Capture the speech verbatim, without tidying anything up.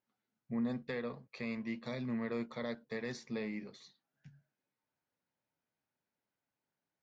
Un entero que indica el número de caracteres leídos.